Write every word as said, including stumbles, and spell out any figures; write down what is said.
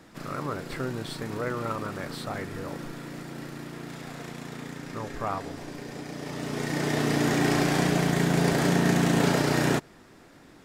I'm going to turn this thing right around on that side hill. No problem.